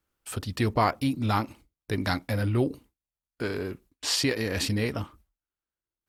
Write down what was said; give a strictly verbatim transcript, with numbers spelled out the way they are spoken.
Fordi det er jo bare en lang, dengang analog, øh, serie af signaler.